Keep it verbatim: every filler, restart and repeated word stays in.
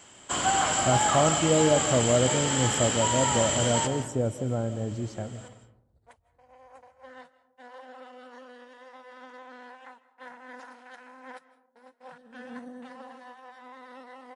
از حال بیاید تا وارد این مسابقه با اراده سیاسی و انرژی شود.